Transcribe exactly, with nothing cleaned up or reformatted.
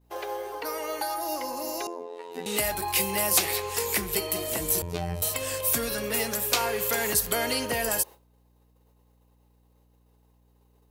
Nebuchadnezzar, convicted them to death, threw them in the fiery furnace, burning their last